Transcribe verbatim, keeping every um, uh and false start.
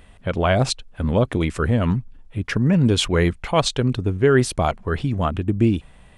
At last, and luckily for him, a tremendous wave tossed him to the very spot where he wanted to be.